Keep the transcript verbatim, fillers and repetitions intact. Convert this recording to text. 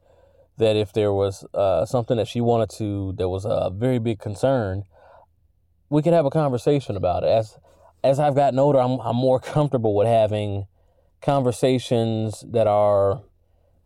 that if there was uh, something that she wanted to, that was a very big concern, we could have a conversation about it. As as I've gotten older, I'm I'm more comfortable with having conversations that are